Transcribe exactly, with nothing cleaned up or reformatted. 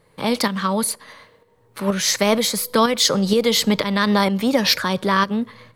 Elternhaus, wo schwäbisches Deutsch und Jiddisch miteinander im Widerstreit lagen,